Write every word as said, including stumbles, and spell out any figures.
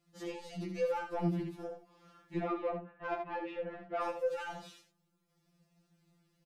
Safety to give up on people. You know,